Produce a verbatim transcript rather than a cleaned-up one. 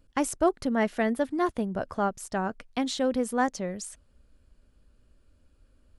I spoke to my friends of nothing but Klopstock and showed his letters.